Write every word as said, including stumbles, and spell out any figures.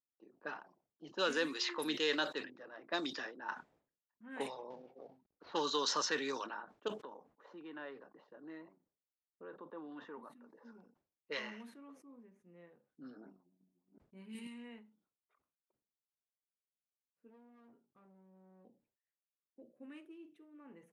っていうか、実は全部仕込みでなってるんじゃないかみたいな、はい、こう想像させるようなちょっと不思議な映画でしたね。それとても面白かったです。えー、面白そうですね。うん、えー、それはあのー、コメディ調なんです